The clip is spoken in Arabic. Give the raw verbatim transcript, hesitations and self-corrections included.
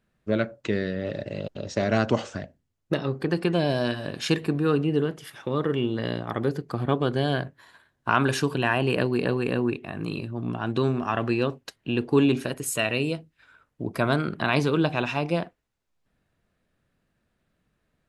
بالك آه، سعرها تحفة. لا او كده كده، شركة بي واي دي دلوقتي في حوار عربيات الكهرباء ده عاملة شغل عالي قوي قوي قوي. يعني هم عندهم عربيات لكل الفئات السعرية. وكمان انا عايز اقول لك على حاجة.